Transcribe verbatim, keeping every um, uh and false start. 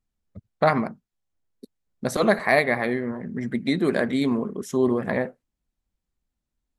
فاهمك. بس اقول لك حاجه يا حبيبي، مش بالجديد والقديم والاصول والحاجات.